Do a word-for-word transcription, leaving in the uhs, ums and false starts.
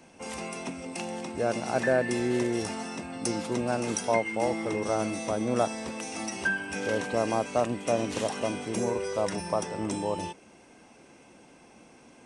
yang ada di lingkungan Pau-Pau, Kelurahan Panyula, Kecamatan Tangerang Timur, Kabupaten Bone.